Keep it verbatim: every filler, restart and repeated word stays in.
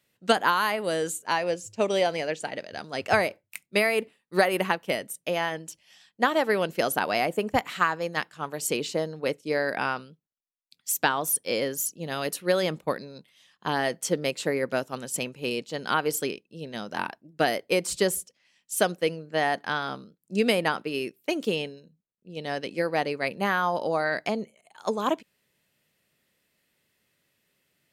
But I was I was totally on the other side of it. I'm like, all right, married, ready to have kids. And not everyone feels that way. I think that having that conversation with your um, spouse is, you know, it's really important uh, to make sure you're both on the same page. And obviously, you know that. But it's just something that um, you may not be thinking, you know, that you're ready right now. Or, and a lot of people